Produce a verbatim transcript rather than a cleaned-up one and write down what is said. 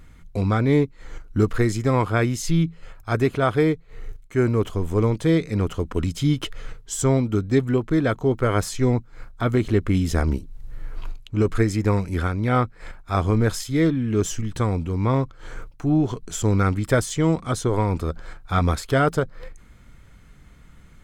Omané, le président Raïssi a déclaré que notre volonté et notre politique sont de développer la coopération avec les pays amis. Le président iranien a remercié le sultan d'Oman pour son invitation à se rendre à Mascate